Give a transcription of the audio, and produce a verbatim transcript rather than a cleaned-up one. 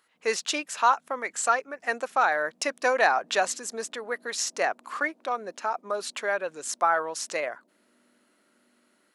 His cheeks hot from excitement and the fire, tiptoed out just as Mister Wicker's step creaked on the topmost tread of the spiral stair.